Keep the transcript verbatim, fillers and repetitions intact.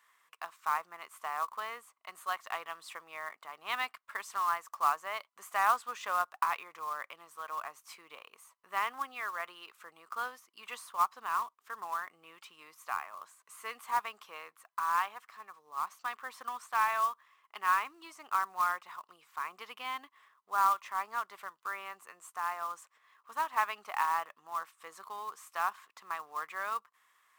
a five-minute style quiz, and select items from your dynamic, personalized closet, the styles will show up at your door in as little as two days. Then when you're ready for new clothes, you just swap them out for more new-to-you styles. Since having kids, I have kind of lost my personal style, and I'm using Armoire to help me find it again while trying out different brands and styles without having to add more physical stuff to my wardrobe.